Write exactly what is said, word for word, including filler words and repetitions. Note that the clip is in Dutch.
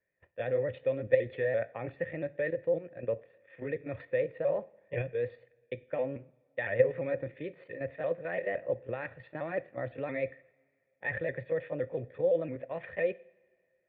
Daardoor word je dan een beetje angstig in het peloton en dat voel ik nog steeds al. Ja. Dus ik kan ja, heel veel met een fiets in het veld rijden op lage snelheid, maar zolang ik eigenlijk een soort van de controle moet afgeven,